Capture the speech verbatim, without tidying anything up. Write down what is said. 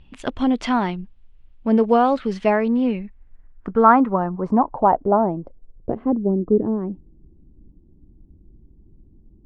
Once upon a time, when the world was very new, the blind worm was not quite blind, but had one good eye.